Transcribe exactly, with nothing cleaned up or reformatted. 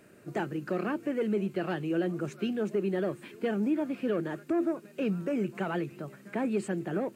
Tábrico, rape del Mediterráneo, langostinos de Vinaroz, ternera de Gerona, todo en Belcabaleto, calle Santaló,